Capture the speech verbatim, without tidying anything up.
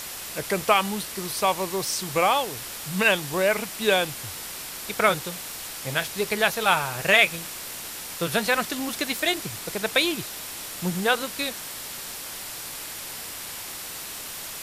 a cantar a música do Salvador Sobral, mano, é arrepiante. E pronto, e nós podia calhar, sei lá, reggae. Todos os anos era um estilo de música diferente, para cada país. Muito melhor do que